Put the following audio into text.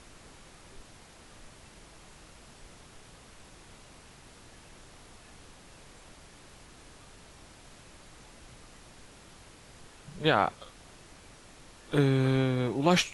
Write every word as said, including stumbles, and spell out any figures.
Ya eee, Ulaş